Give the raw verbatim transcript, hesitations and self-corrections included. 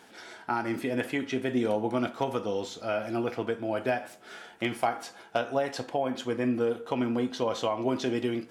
And in, in a future video we're going to cover those uh, in a little bit more depth. In fact, at later points within the coming weeks or so, I'm going to be doing